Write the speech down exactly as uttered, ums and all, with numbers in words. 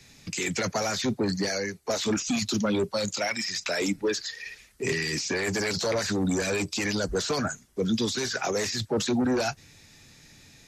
que entra a Palacio, pues ya pasó el filtro mayor para entrar, y si está ahí, pues eh, se debe tener toda la seguridad de quién es la persona. Pero entonces, a veces por seguridad,